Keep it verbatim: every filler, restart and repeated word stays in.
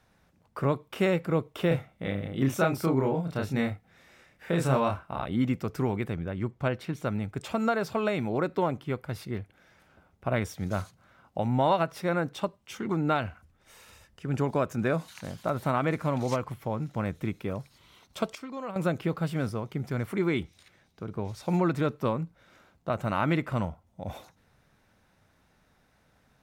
그렇게 그렇게 예, 일상 속으로 자신의 회사와 아, 일이 또 들어오게 됩니다. 육팔칠삼 님, 그 첫날의 설레임 오랫동안 기억하시길 바라겠습니다. 엄마와 같이 가는 첫 출근 날 기분 좋을 것 같은데요. 네, 따뜻한 아메리카노 모바일 쿠폰 보내드릴게요. 첫 출근을 항상 기억하시면서 김태현의 프리웨이 또 그리고 선물로 드렸던 따뜻한 아메리카노 어,